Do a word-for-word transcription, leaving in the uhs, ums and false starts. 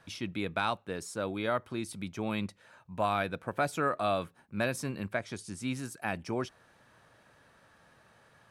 should be about this. So we are pleased to be joined by the professor of medicine, infectious diseases at George.